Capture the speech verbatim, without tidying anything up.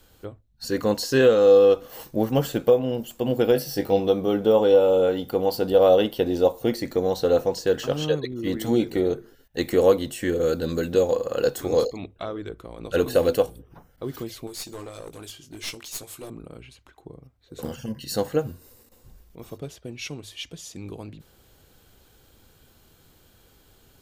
tu vois. C'est quand tu sais, euh... bon, moi je sais pas mon, c'est pas mon préféré, c'est c'est quand Dumbledore et, euh, il commence à dire à Harry qu'il y a des Horcruxes, il commence à la fin tu sais, à le chercher Ah avec oui, lui et oui, tout, et ok, ouais. que, et que Rogue il tue euh, Dumbledore euh, à la Ah tour, non, euh, c'est pas mon. Ah oui, d'accord. Ah non, à c'est pas mon l'observatoire. préféré. Ah oui, quand ils sont aussi dans la dans l'espèce de champ qui s'enflamme, là, je sais plus quoi. C'est Un ça? film qui s'enflamme. Enfin, pas, c'est pas une chambre, c'est- je sais pas si c'est une grande bibliothèque.